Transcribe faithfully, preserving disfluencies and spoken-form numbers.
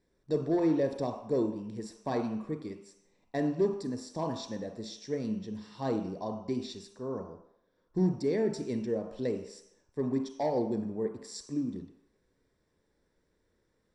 The boy left off goading his fighting crickets and looked in astonishment at this strange and highly audacious girl, who dared to enter a place from which all women were excluded.